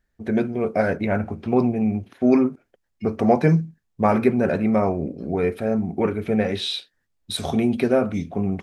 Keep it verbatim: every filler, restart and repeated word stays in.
كنت مدمن آه، يعني كنت مدمن فول بالطماطم مع الجبنة القديمة و- وفاهم ورغيفين عيش سخنين كده بيكون